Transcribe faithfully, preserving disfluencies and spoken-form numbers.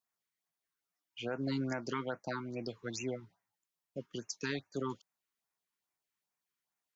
Żadna inna droga tam nie dochodziła, oprócz tej, którą